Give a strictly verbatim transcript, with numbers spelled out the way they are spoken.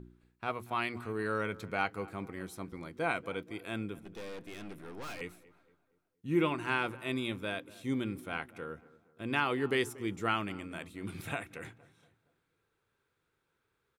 have a fine career at a tobacco company or something like that. But at the end of the day, at the end of your life, you don't have any of that human factor. And now you're basically drowning in that human factor.